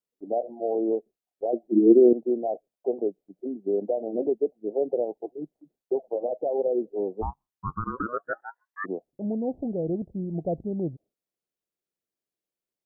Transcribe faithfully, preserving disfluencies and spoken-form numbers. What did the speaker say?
vari moyo vachiverengi nakonge dzichizoenda nenhendo dzedu dzefederal police ndokubva vataura izvozvo. Munofunga here kuti mukati memwedzi